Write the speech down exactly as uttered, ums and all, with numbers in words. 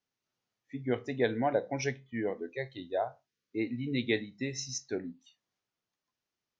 Figurent également la conjecture de Kakeya et l'inégalité systolique.